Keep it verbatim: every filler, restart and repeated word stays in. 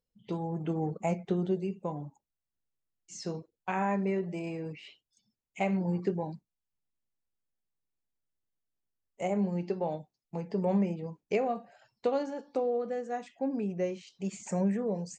Tudo, é tudo de bom. Isso, ai meu Deus, é muito bom. É muito bom, muito bom mesmo. Eu amo todas, todas as comidas de São João.